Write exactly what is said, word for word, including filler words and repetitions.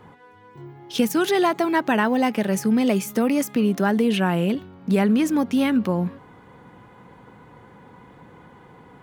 Jesús relata una parábola que resume la historia espiritual de Israel y al mismo tiempo